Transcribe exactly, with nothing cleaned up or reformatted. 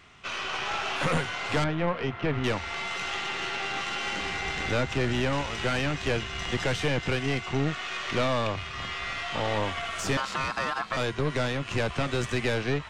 Gagnon et Quevillon. Là, Quevillon, Gagnon qui a décoché un premier coup. Là, on tient par le dos. Gagnon qui attend de se dégager.